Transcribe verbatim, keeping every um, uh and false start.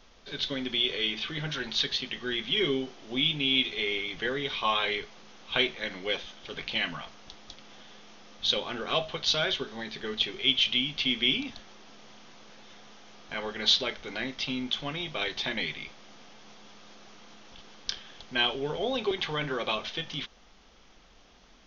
it's going to be a three hundred sixty degree view, we need a very high height and width for the camera. So under output size, we're going to go to H D T V, and we're going to select the nineteen twenty by ten eighty. Now we're only going to render about fifty